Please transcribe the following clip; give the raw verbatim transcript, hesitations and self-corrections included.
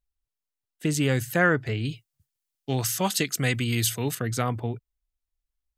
physiotherapy. Orthotics may be useful, for example,